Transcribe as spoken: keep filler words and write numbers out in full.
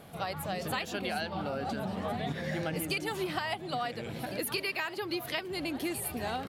Freizeit. Das sind schon die alten Leute. Die man es geht hier um die alten Leute. Es geht hier gar nicht um die Fremden in den Kisten. Ja?